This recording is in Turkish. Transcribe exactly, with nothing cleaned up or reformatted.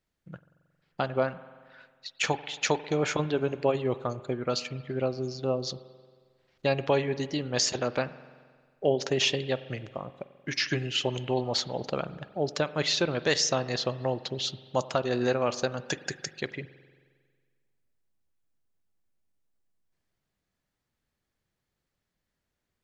Hani ben çok çok yavaş olunca beni bayıyor kanka biraz. Çünkü biraz hızlı lazım. Yani bayıyor dediğim mesela ben oltaya şey yapmayayım kanka. Üç günün sonunda olmasın olta bende. Olta yapmak istiyorum ya beş saniye sonra olta olsun. Materyalleri varsa hemen tık tık tık yapayım.